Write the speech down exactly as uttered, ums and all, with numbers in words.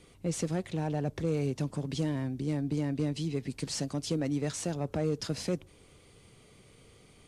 Et c'est vrai que là, là la plaie est encore bien, bien, bien, bien vive, et puis que le cinquantième anniversaire va pas être fait.